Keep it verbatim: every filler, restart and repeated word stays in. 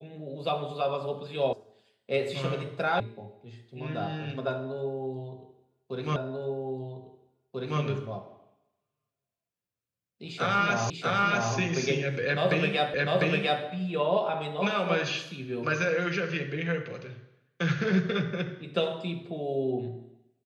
como os alunos usavam as roupas de obra. É, se chama de traje. Pô, deixa eu te mandar. Hum. Vou te mandar no... Por aqui, no... Por aqui mesmo, ó. Ixi, ah, não, ixi, ah não. sim, peguei, sim. É, é nossa, bem, eu peguei, a, é nossa, bem... eu peguei a pior, a menor não, mas, possível. Mas eu já vi, é bem Harry Potter. Então, tipo...